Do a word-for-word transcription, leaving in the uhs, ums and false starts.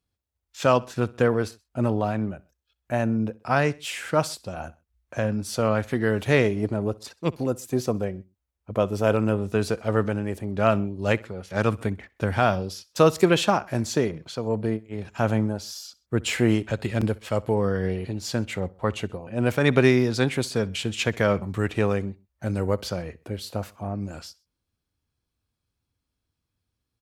felt that there was an alignment. And I trust that. And so I figured, hey, you know, let's let's do something about this. I don't know that there's ever been anything done like this. I don't think there has. So let's give it a shot and see. So we'll be having this retreat at the end of February in Sintra, Portugal. And if anybody is interested, should check out Root Healing and their website. There's stuff on this.